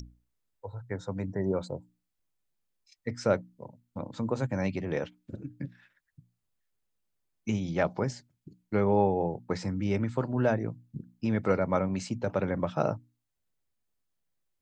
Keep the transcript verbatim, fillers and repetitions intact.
cosas que son bien tediosas. Exacto. No, son cosas que nadie quiere leer. Y ya pues, luego pues envié mi formulario y me programaron mi cita para la embajada.